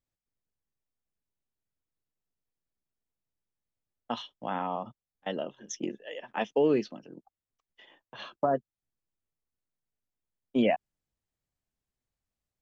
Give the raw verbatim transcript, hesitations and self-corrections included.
Oh, wow. I love huskies. Yeah, I've always wanted one. But yeah,